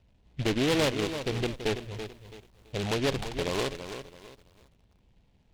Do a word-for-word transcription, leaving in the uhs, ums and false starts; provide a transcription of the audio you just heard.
Debido a la reducción del peso, el muelle recuperador